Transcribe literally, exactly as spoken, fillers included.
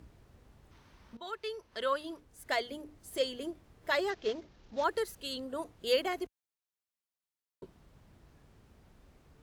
boating, rowing, sculling, sailing, kayaking, water skiing ను ఏడాది